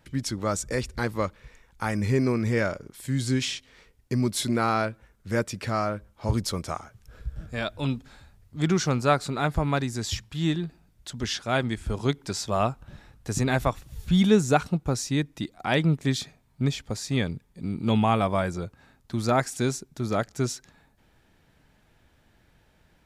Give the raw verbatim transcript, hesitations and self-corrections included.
Spielzug war es echt einfach ein Hin und Her, physisch, emotional, vertikal, horizontal. Ja, und wie du schon sagst, und einfach mal dieses Spiel zu beschreiben, wie verrückt es war, da sind einfach viele Sachen passiert, die eigentlich nicht passieren, normalerweise. Du sagst es, du sagtest,